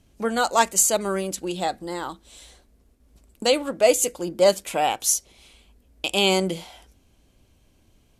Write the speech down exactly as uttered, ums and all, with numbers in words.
were not like the submarines we have now. They were basically death traps. And